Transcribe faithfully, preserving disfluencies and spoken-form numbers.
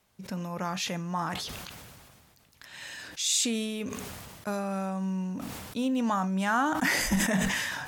în orașe mari. Și um, inima mea